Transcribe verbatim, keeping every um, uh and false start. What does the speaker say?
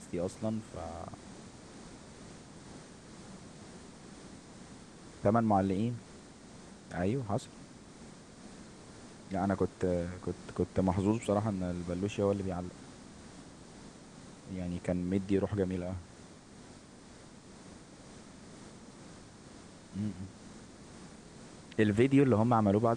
دي اصلا ف تمن معلقين. ايوه حصل. لا انا كنت كنت كنت محظوظ بصراحه ان البلوشي هو اللي بيعلق، يعني كان مدي روح جميله أوي. م- م. الفيديو اللي هم عملوه بعد